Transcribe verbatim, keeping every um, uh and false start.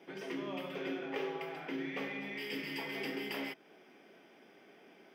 بالصلاة عليه.